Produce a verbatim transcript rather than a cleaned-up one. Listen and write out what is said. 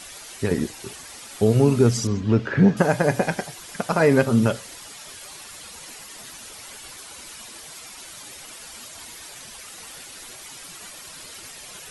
Ya, omurgasızlık. Aynı anda.